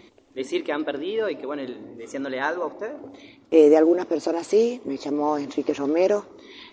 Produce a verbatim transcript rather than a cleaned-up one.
¿Decir que han perdido y que, bueno, deseándole algo a usted? Eh, de algunas personas sí, me llamó Enrique Romero,